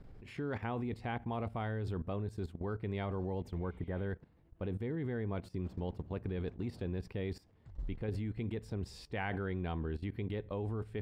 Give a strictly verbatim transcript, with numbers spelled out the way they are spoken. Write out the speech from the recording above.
sure how the attack modifiers or bonuses work in the Outer Worlds and work together, but it very, very much seems multiplicative, at least in this case, because you can get some staggering numbers. You can get over